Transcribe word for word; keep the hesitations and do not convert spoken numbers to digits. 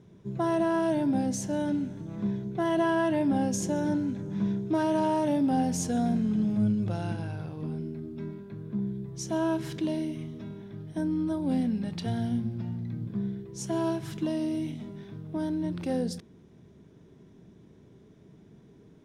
My daughter, my son, my daughter, my son, my daughter, my son, one by one. Softly in the wintertime, softly when it goes